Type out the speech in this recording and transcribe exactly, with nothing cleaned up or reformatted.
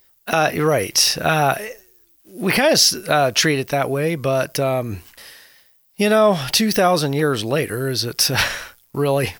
Uh, you're right. Uh, we kind of uh, treat it that way, but, um, you know, two thousand years later, is it uh, really